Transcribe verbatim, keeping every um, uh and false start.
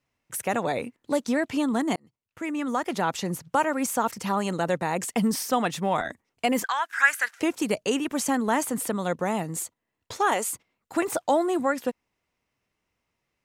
getaway, like European linen, premium luggage options, buttery soft Italian leather bags, and so much more. And is all priced at fifty to eighty percent less than similar brands. Plus, Quince only works with